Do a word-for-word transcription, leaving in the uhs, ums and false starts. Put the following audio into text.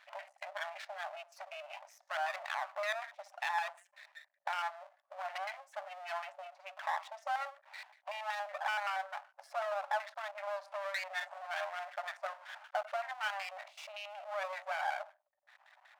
this information that needs to be spread and out there just as um, women, something we always need to be cautious of. And um, so I just want to give a little story and that's something that I learned from it. So a friend of mine, she was uh,